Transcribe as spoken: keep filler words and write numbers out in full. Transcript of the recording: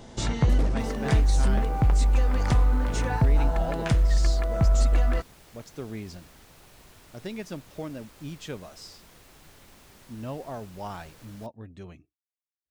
Am I spending time creating all of this? What's the, what's the reason? I think it's important that each of us know our why and what we're doing.